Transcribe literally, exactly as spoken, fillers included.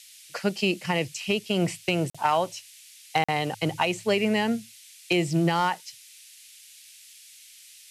cookie kind of taking things out and, and isolating them is not